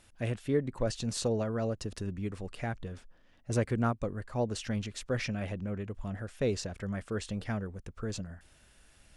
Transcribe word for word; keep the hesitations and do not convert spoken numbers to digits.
I had feared to question Sola relative to the beautiful captive, as I could not but recall the strange expression I had noted upon her face after my first encounter with the prisoner.